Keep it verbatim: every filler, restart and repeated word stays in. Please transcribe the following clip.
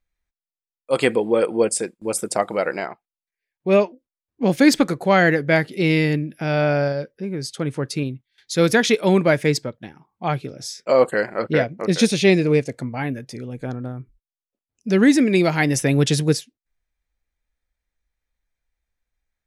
Okay, but what what's it? What's the talk about it now? Well, well, Facebook acquired it back in uh, I think it was twenty fourteen. So it's actually owned by Facebook now, Oculus. Oh, okay. Okay. Yeah, okay. It's just a shame that we have to combine the two. Like I don't know. The reasoning behind this thing, which is what's